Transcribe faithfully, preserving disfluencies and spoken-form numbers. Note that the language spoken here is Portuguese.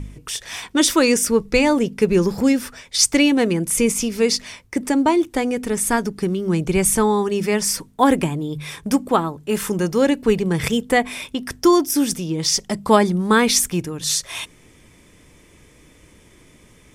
mas foi a sua pele e cabelo ruivo, extremamente sensíveis, que também lhe tenha traçado o caminho em direção ao universo Organi, do qual é fundadora com a irmã Rita e que todos os dias acolhe mais seguidores.